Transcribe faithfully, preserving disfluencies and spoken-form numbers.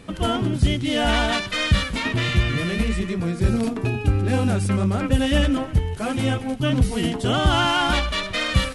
Yamenizidi mwenzenu, leo nasimama mbele yenu, kani yangu kwenu kuitoa.